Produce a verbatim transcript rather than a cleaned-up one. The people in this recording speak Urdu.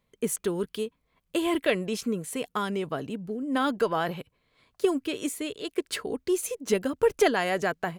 اسٹور کے ایئر کنڈیشنگ سے آنے والی بو ناگوار ہے کیونکہ اسے ایک چھوٹی سی جگہ پر چلایا جاتا ہے۔